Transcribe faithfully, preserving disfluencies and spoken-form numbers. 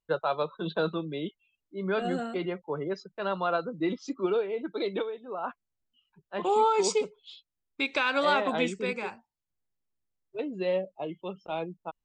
já tava já no meio, e meu amigo uhum. queria correr, só que a namorada dele segurou ele, prendeu ele lá. Aí Oxi! Ficou... Ficaram lá é, pro bicho pegar. Pois é, aí forçaram e tal.